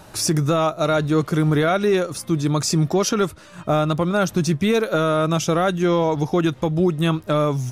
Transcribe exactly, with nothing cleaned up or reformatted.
Всегда радио Крым Реалии, в студии Максим Кошелев. Напоминаю, что теперь наше радио выходит по будням в